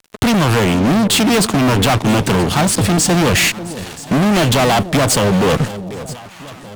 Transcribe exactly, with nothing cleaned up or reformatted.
primăverii, nu? Ciriescu nu mergea cu metrou. Hai să fim serioși. Nu mergea la Piața Obor.